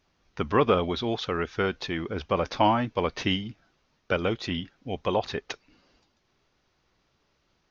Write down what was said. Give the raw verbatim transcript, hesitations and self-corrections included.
The brother was also referred to as Belloti, Belotti, Belotti or Belotit.